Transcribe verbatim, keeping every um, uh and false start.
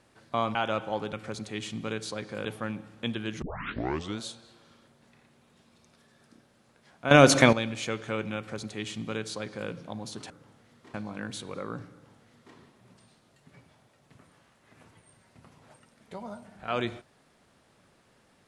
um, add up all the presentation, but it's like a different individual courses. I know it's kind of lame to show code in a presentation, but it's like a, almost a ten-liner, so whatever. Go on. Howdy.